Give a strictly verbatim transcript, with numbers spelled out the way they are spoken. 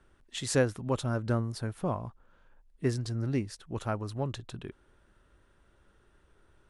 She says that what I have done so far isn't in the least what I was wanted to do.